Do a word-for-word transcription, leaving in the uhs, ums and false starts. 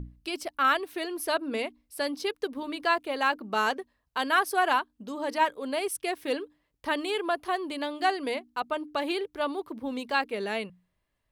किछु आन फिल्मसबमे संक्षिप्त भूमिका कयलाक बाद अनास्वरा दू हजार उन्नैस के फिल्म 'थन्नीर मथन दिनंगल'मे अपन पहिल प्रमुख भूमिका कयलनि।